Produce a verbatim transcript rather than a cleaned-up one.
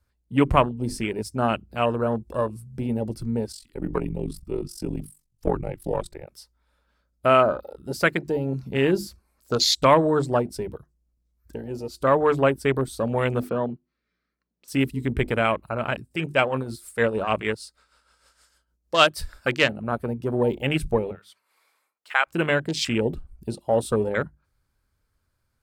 you'll probably see it. It's not out of the realm of being able to miss. Everybody knows the silly Fortnite floss dance. Uh, the second thing is the Star Wars lightsaber. There is a Star Wars lightsaber somewhere in the film. See if you can pick it out. I, don't, I think that one is fairly obvious. But, again, I'm not going to give away any spoilers. Captain America's shield is also there.